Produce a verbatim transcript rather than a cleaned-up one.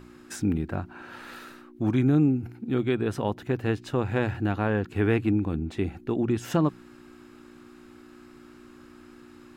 있습니다. 우리는 여기에 대해서 어떻게 대처해 나갈 계획인 건지, 또 우리 수산업